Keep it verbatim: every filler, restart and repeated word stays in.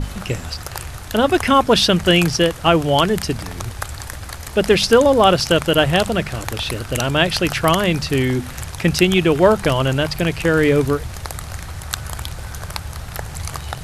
podcast. And I've accomplished some things that I wanted to do, but there's still a lot of stuff that I haven't accomplished yet that I'm actually trying to continue to work on, and that's going to carry over